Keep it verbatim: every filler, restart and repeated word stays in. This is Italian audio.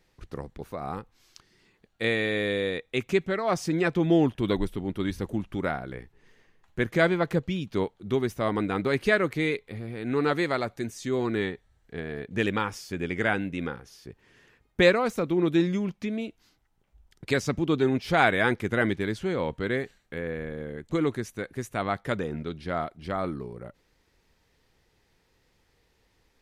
purtroppo fa, eh, e che però ha segnato molto da questo punto di vista culturale, perché aveva capito dove stavamo andando. È chiaro che eh, non aveva l'attenzione eh, delle masse, delle grandi masse, però è stato uno degli ultimi che ha saputo denunciare, anche tramite le sue opere, eh, quello che, sta- che stava accadendo già, già allora.